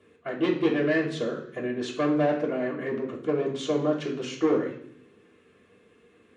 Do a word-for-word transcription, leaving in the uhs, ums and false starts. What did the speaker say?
I did get an answer, and it is from that that I am able to fill in so much of the story.